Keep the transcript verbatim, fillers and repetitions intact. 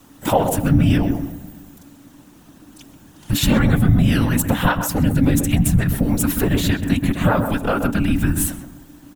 part of a meal. The sharing of a meal is perhaps one of the most intimate forms of fellowship they could have with other believers.